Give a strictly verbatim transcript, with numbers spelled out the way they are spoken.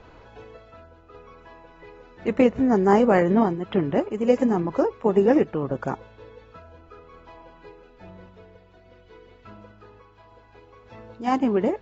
ഇപ്പോൾ ഇത് നന്നായി വഴന്നു വന്നിട്ടുണ്ട്. ഇതിലേക്ക് നമുക്ക് പൊടികൾ ഇട്ടു കൊടുക്കാം. ഞാനിവിടെ